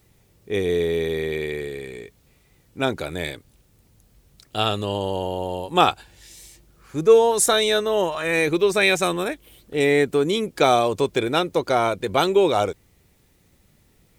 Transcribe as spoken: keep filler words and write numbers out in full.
えー、なんかねあのー、まあ不動産屋の、えー、不動産屋さんのね、えーと認可を取ってるなんとかって番号がある。